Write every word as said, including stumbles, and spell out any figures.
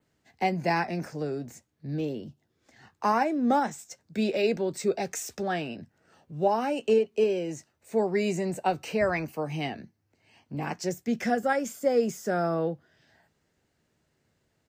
And that includes me. I must be able to explain why it is for reasons of caring for him. Not just because I say so,